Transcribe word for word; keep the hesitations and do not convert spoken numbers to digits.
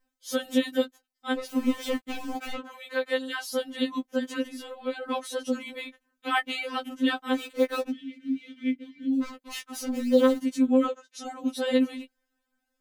संजय दत्त आणि सुनील शेट्टी मुख्य भूमिका केल्या. संजय गुप्तच्या रिझर्व्हायर डॉग्सचा रिमेक काटे हातुटल्या आणि एका समुद्रात तिची ओळख साडूचा एरवी